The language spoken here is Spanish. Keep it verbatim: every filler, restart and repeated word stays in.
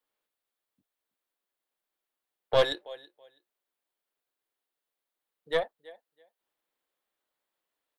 Pol, ¿ya?